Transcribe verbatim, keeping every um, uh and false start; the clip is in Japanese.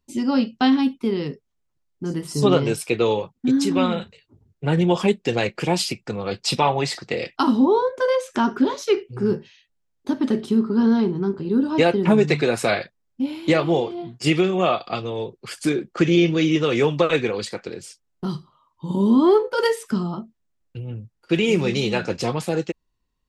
すごいいっぱい入ってるのですよそうなんでね。すけど、う一番ん。何も入ってないクラシックのが一番美味しくて、あ、本当ですか？クラシッうん。ク食べた記憶がないの。なんかいろいろ入っいや、食べててるんですね。ください。えいや、もうー、自分は、あの、普通、クリーム入りのよんばいぐらい美味しかったです。あ、本当ですか？うん。クリえームになんか邪魔されて